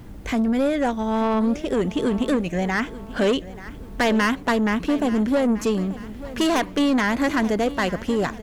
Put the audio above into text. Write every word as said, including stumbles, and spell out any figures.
ทันยังไม่ได้ลองที่อื่นที่อื่นที่อื่นอีกเลยนะเฮ้ยไปมะไปมะพี่ไปเป็นเพื่อนจริงพี่แฮปปี้นะถ้าทันจะได้ไปกับพี่อ่ะ